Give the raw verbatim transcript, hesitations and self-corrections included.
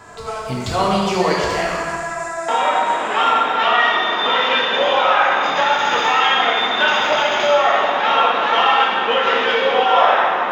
in Tony, Georgetown.